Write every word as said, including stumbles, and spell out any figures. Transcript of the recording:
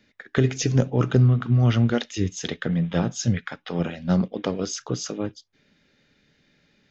Как коллективный орган мы можем гордиться рекомендациями, которые нам удалось согласовать.